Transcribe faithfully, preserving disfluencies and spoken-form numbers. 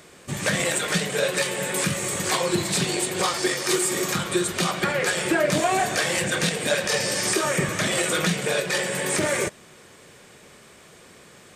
Bands make a dance. All these cheeks popping pussy, I'm just popping. Hey, say what? Bands make a dance. Bands make a dance.